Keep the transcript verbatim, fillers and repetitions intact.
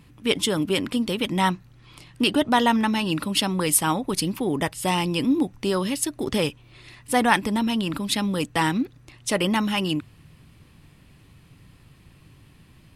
Viện trưởng Viện Kinh tế Việt Nam. Nghị quyết ba mươi lăm năm hai nghìn không trăm mười sáu của Chính phủ đặt ra những mục tiêu hết sức cụ thể. Giai đoạn từ năm hai nghìn không trăm mười tám cho đến năm hai nghìn